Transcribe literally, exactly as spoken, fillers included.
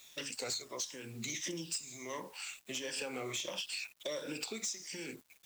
je pense que définitivement, je vais faire ma recherche. Euh, le truc, c'est que